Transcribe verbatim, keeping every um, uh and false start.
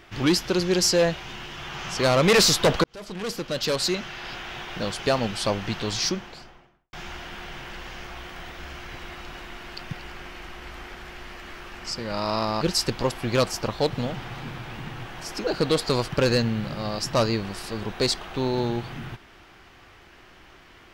Футболистът, разбира се. Сега Рамирес с топката. Футболистът на Челси. Не успя много слабо би този шут. Сега гърците просто играят страхотно. Стигнаха доста в преден а, стадий в европейското